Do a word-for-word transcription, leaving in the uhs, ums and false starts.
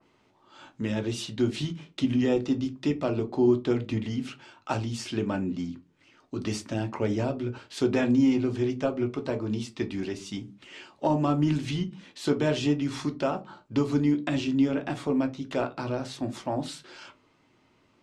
mais un récit de vie qui lui a été dicté par le co-auteur du livre, Alice Lehmann-Lee. Au destin incroyable, ce dernier est le véritable protagoniste du récit. Homme à mille vies, ce berger du Fouta, devenu ingénieur informatique à Arras en France,